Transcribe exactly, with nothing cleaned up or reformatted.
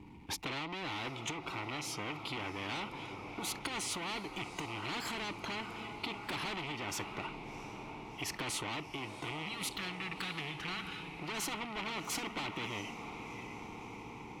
इस तरह में आज जो खाना सर्व किया गया उसका स्वाद इतना खराब था कि कहा नहीं जा सकता। इसका स्वाद एकदम भी स्टैंडर्ड का नहीं था जैसा हम वहाँ अक्सर पाते हैं।